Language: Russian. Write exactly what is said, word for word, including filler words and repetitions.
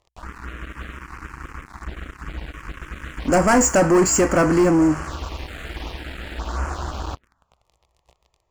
Давай с тобой все проблемы